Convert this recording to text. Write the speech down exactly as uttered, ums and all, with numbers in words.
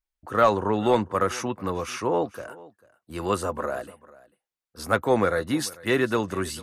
украл рулон парашютного шелка, его забрали. Знакомый радист передал друзьям.